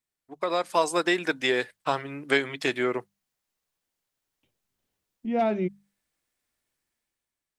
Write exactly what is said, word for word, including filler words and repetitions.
Bu kadar fazla değildir diye tahmin ve ümit ediyorum. Yani